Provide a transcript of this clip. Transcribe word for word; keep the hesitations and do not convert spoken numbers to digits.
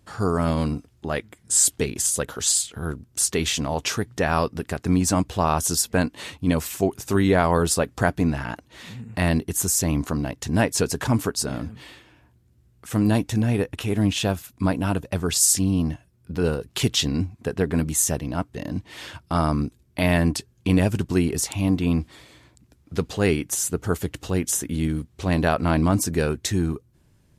her own like space, like her her station, all tricked out. That got the mise en place. Has spent you know four, three hours like prepping that, mm. and it's the same from night to night. So it's a comfort zone. Yeah. From night to night, a catering chef might not have ever seen the kitchen that they're going to be setting up in, um, and inevitably is handing the plates, the perfect plates that you planned out nine months ago, to